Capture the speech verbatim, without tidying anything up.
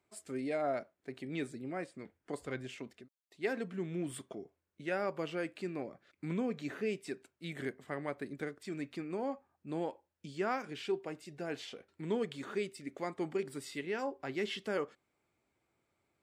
я таким не занимаюсь, ну, просто ради шутки. Я люблю музыку, я обожаю кино. Многие хейтят игры формата интерактивное кино, но я решил пойти дальше. Многие хейтили Quantum Break за сериал, а я считаю...